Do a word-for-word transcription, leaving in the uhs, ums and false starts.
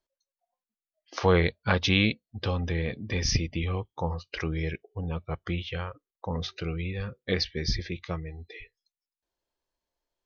Fue allí donde decidió construir una capilla construida específicamente.